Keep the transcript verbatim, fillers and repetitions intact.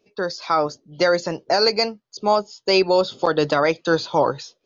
In the director's house there is an elegant, small stables for the director's horse.